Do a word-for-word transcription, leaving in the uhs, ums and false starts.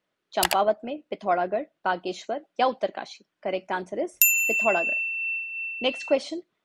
चंपावत में, पिथौरागढ़, बागेश्वर या Uttarkashi? Correct answer is Pithoragarh. Next question,